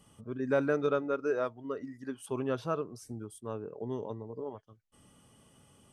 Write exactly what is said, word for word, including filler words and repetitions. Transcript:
Böyle ilerleyen dönemlerde ya bununla ilgili bir sorun yaşar mısın diyorsun abi. Onu anlamadım ama tamam.